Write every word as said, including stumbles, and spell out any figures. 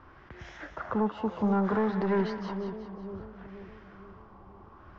включи киногруз двести